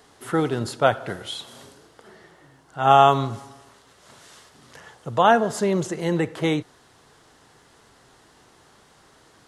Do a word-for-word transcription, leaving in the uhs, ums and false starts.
fruit inspectors. Um, the Bible seems to indicate